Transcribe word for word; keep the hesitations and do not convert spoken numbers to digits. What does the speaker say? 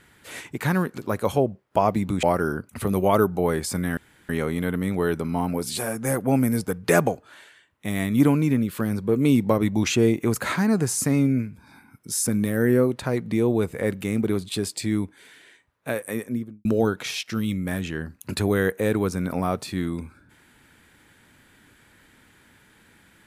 It kind of like a whole Bobby Boucher water from the Water Boy scenario, you know what I mean? Where the mom was, yeah, that woman is the devil and you don't need any friends but me, Bobby Boucher. It was kind of the same scenario type deal with Ed Gein, but it was just to uh, an even more extreme measure to where Ed wasn't allowed to